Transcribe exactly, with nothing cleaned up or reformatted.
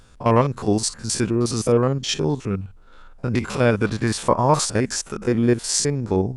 Our uncles consider us as their own children, and declare that it is for our sakes that they live single.